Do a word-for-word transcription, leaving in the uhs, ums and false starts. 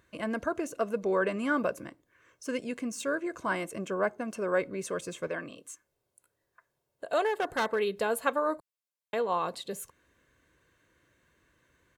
and the purpose of the board and the ombudsman, so that you can serve your clients and direct them to the right resources for their needs. The owner of a property does have a requirement by law to disclose